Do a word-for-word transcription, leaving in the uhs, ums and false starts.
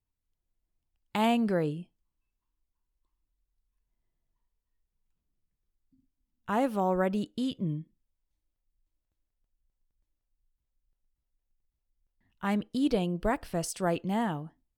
angry. I've already eaten. I'm eating breakfast right now.